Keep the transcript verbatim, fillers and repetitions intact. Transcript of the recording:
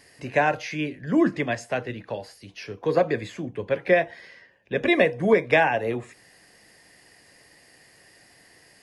dimenticarci l'ultima estate di Kostic, cosa abbia vissuto, perché le prime due gare